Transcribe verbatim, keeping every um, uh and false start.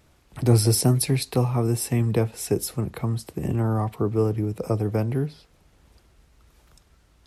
Does the sensor still have the same deficits when it comes to the interoperability with other vendors?